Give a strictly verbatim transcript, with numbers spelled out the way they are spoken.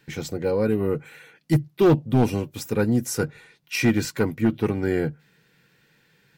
сейчас наговариваю, и тот должен распространиться через компьютерные